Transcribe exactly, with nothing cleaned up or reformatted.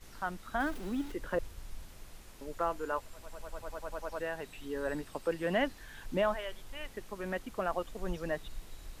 Tram-train, oui, c'est très... On vous parle de la et puis euh, la métropole lyonnaise, mais en réalité, cette problématique, on la retrouve au niveau national.